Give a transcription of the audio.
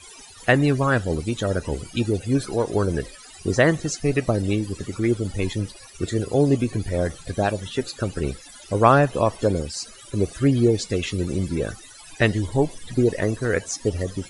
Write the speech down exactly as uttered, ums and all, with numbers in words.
and the arrival of each article, either of use or ornament, was anticipated by me with a degree of impatience which can only be compared to that of a ship's company arrived off Delos from a three-year station in India, and who hoped to be at anchor at Spithead before